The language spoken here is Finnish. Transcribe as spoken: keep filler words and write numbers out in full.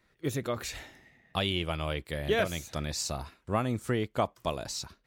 yhdeksänkymmentäkaksi. Aivan oikein, yes. Doningtonissa Running Free-kappaleessa.